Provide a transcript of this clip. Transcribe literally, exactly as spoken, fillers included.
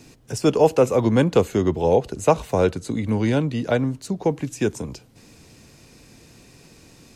Es wird oft als Argument dafür gebraucht, Sachverhalte zu ignorieren, die einem zu kompliziert sind.